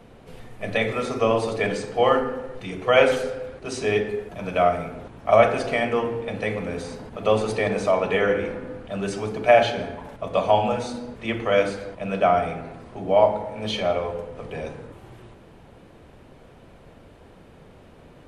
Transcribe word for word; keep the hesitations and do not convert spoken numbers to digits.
In thankfulness of those who stand to support the oppressed, the sick, and the dying. I light this candle in thankfulness of those who stand in solidarity and listen with compassion of the homeless, the oppressed, and the dying who walk in the shadow of death.